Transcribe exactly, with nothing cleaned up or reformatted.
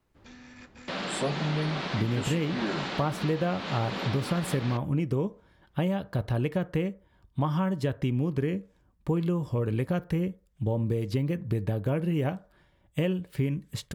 ᱵᱤᱱᱤᱰ ᱨᱮᱭ ᱯᱟᱥ ᱞᱮᱫᱟ ᱟᱨ ᱫᱚᱥᱟᱨ ᱥᱮᱨᱢᱟ ᱩᱱᱤ ᱫᱚ ᱟᱭᱟᱜ ᱠᱟᱛᱷᱟ ᱞᱮᱠᱟᱛᱮ ᱢᱟᱦᱟᱲ ᱡᱟᱹᱛᱤ ᱢᱩᱫᱽᱨᱮ ᱯᱳᱭᱞᱳ ᱦᱚᱲ ᱞᱮᱠᱟᱛᱮ ᱵᱳᱢᱵᱮ ᱡᱮᱜᱮᱫ ᱵᱤᱨᱫᱟᱹᱜᱟᱲ ᱨᱮᱭᱟᱜ ᱮᱞ ᱯᱷᱤᱱ ᱥᱴᱳᱨ